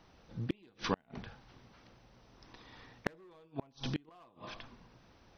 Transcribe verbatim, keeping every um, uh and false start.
be a friend. Everyone wants to be loved.